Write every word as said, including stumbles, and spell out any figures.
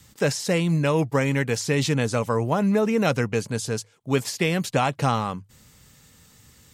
The same no-brainer decision as over one million other businesses with Stamps dot com.